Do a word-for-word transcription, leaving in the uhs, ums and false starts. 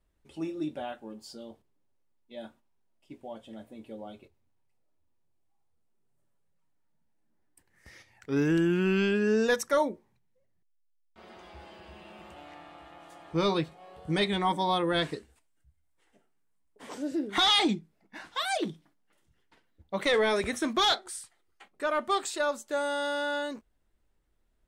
completely backwards. So, yeah, keep watching. I think you'll like it. Let's go. Lily, you're making an awful lot of racket. Hi! Hi! Okay, Riley, get some books. Got our bookshelves done.